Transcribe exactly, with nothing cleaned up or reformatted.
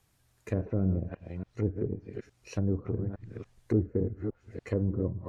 Cefraniaeth, Rhyddid, Llanuwchllyn, Dwyffurf, Cefngrwm.